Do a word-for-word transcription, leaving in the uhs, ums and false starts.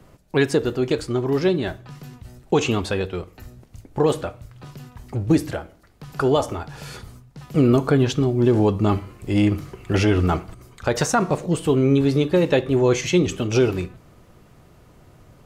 рецепт этого кекса на вооружение. Очень вам советую. Просто, быстро, классно, но, конечно, углеводно и жирно. Хотя сам по вкусу не возникает от него ощущения, что он жирный.